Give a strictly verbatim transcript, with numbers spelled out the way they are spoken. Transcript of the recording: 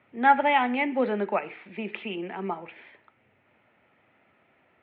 Na fyddai angen bod yn y gwaith ddydd Llun a Mawrth.